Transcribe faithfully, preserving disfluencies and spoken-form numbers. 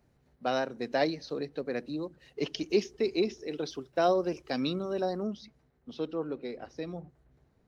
va a dar detalles sobre este operativo, es que este es el resultado del camino de la denuncia. Nosotros lo que hacemos